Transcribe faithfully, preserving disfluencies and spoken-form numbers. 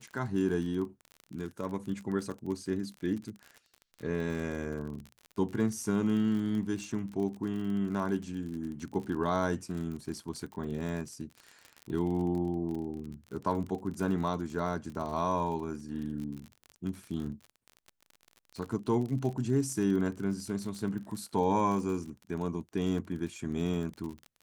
de carreira e eu eu estava a fim de conversar com você a respeito. Estou pensando em investir um pouco em, na área de, de copywriting, não sei se você conhece. Eu eu estava um pouco desanimado já de dar aulas e, enfim. Só que eu estou com um pouco de receio, né? Transições são sempre custosas, demandam tempo, investimento.